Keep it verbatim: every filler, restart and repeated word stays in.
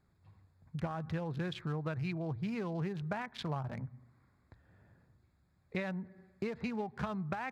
God tells Israel that he will heal his backsliding. And if he will come back